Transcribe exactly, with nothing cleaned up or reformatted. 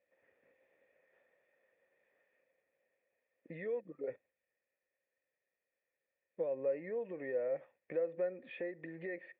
İyi olur be. Vallahi iyi olur ya. Biraz ben şey bilgi eksik